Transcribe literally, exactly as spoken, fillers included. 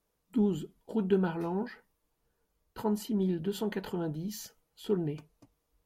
douze route de Marlanges, trente-six mille deux cent quatre-vingt-dix Saulnay